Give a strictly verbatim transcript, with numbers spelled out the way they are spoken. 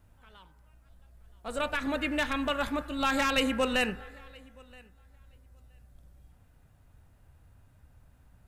হযরত আহমদ ইবনে হাম্বল রাহমাতুল্লাহি আলাইহি বললেন